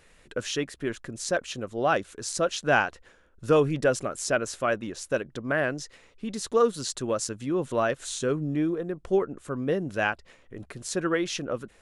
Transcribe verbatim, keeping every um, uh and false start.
of Shakespeare's conception of life is such that, though he does not satisfy the aesthetic demands, he discloses to us a view of life so new and important for men that, in consideration of